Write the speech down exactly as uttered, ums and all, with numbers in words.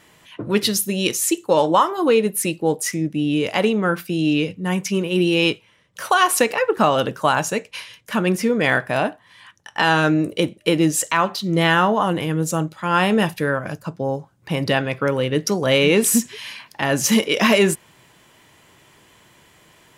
which is the sequel, long-awaited sequel to the Eddie Murphy nineteen eighty-eight classic. I would call it a classic, Coming to America. Um, it it is out now on Amazon Prime after a couple pandemic-related delays, as is